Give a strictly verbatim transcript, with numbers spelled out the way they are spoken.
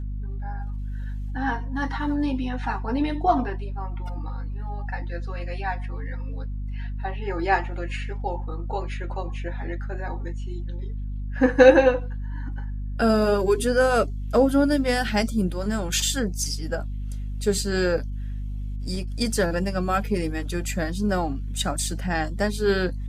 明白了。那那他们那边法国那边逛的地方多吗？因为我感觉作为一个亚洲人，我还是有亚洲的吃货魂，逛吃逛吃还是刻在我的基因里。呃，我觉得欧洲那边还挺多那种市集的，就是一一整个那个 market 里面就全是那种小吃摊，但是